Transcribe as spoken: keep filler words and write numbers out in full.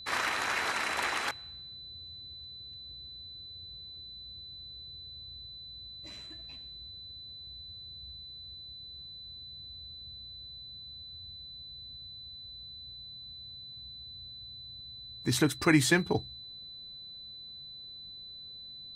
This looks pretty simple.